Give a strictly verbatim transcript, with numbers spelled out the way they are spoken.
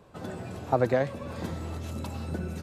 Have a go.